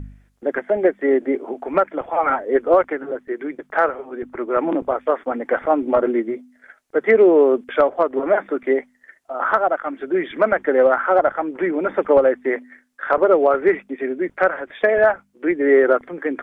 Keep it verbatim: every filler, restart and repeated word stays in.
لکه څنګه چې د حکومت لخوا ادعا کېدله چې دوی د طرح او د پروګرامونو په اساس باندې کسان ګمارلي دي په تېرو شاوخوا دوه میاشتو کې هغه رقم چې دوی ژمنه کړې وه هغه رقم دوی ونه سو کولی چې خبره واضح کړي چې دوی طرحه څه شی ده دوی د راتلونکي